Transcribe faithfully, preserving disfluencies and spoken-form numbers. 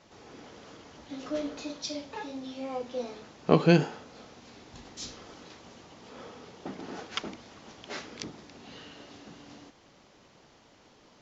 I'm going to check in here again. Okay.